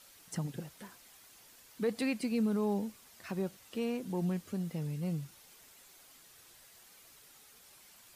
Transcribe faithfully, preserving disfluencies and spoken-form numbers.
정도였다. 메뚜기 튀김으로 가볍게 몸을 푼 대회는